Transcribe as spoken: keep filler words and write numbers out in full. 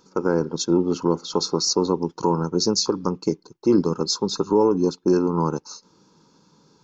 Fratello, seduto sulla sua sfarzosa poltrona, presenziò il banchetto e Tildor assunse il ruolo di ospite d'onore.